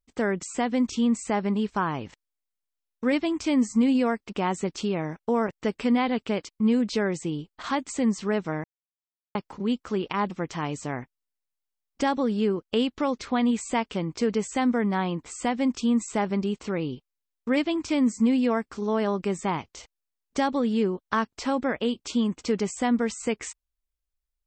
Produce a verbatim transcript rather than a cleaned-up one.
third seventeen seventy-five. Rivington's New York Gazetteer, or, the Connecticut, New Jersey, Hudson's River Weekly Advertiser. W. April twenty-second to December ninth seventeen seventy-three. Rivington's New York Loyal Gazette. W. October eighteenth to December sixth